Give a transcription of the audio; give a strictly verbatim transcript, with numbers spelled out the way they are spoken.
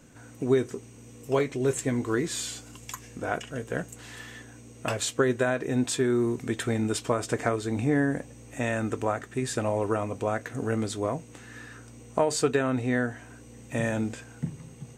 with white lithium grease, that right there. I've sprayed that into between this plastic housing here and the black piece, and all around the black rim as well. Also down here and